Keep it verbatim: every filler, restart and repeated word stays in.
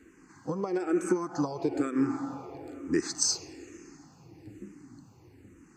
Und meine Antwort lautet dann nichts.